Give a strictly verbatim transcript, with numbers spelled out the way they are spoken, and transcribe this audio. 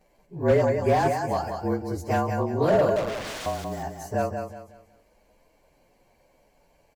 rail gas line, which is down below on that. So